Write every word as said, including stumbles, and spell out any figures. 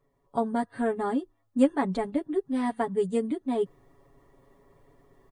Ông Maher nói, nhấn mạnh rằng đất nước Nga và người dân nước này